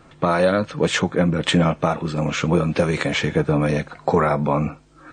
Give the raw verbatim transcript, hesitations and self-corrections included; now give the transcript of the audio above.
pályát, vagy sok ember csinál párhuzamosan olyan tevékenységet, amelyek korábban